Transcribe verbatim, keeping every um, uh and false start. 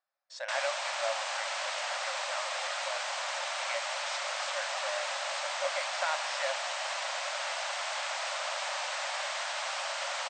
So I don't know the frequency really down there, but you get used to certain things. Okay, stop shift.